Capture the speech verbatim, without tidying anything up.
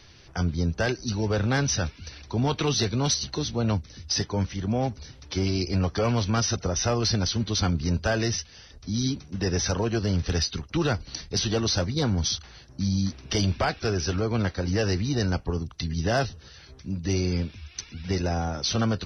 ambiental y gobernanza. Como otros diagnósticos, bueno, se confirmó que en lo que vamos más atrasados es en asuntos ambientales y de desarrollo de infraestructura. Eso ya lo sabíamos, y que impacta desde luego en la calidad de vida, en la productividad de, de la zona metropolitana